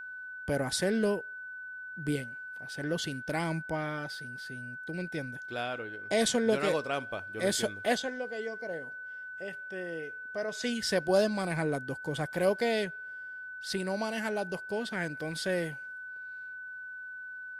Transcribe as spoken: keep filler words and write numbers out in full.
pero hacerlo bien. Hacerlo sin trampa, sin, sin, ¿tú me entiendes? Claro, yo, eso es lo yo que, no hago trampa, yo eso, lo entiendo. Eso es lo que yo creo. Este, pero sí, se pueden manejar las dos cosas. Creo que si no manejan las dos cosas, entonces